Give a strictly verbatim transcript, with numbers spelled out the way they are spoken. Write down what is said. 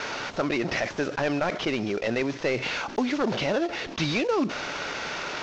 somebody in Texas, I am not kidding you, and they would say, oh, you're from Canada? Do you know